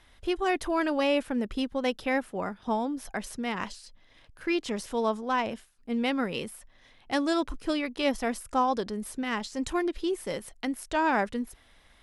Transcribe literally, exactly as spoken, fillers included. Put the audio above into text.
People are torn away from the people they care for. Homes are smashed. Creatures full of life and memories and little peculiar gifts are scalded and smashed and torn to pieces and starved and